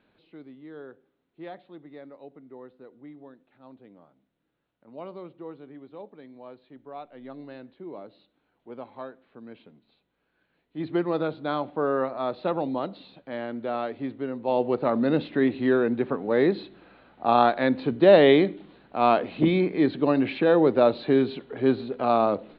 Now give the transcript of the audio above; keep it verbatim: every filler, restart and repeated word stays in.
Through the year, he actually began to open doors that we weren't counting on. And one of those doors that he was opening was he brought a young man to us with a heart for missions. He's been with us now for uh, several months, and uh, he's been involved with our ministry here in different ways. Uh, and today, uh, he is going to share with us his, his uh,